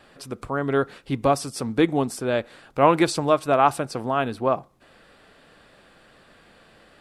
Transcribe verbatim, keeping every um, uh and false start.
to the perimeter. He busted some big ones today, but I want to give some love to that offensive line as well.